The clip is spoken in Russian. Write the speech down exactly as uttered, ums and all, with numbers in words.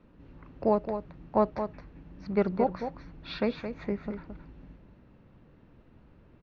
Код от Sberbox шесть цифр.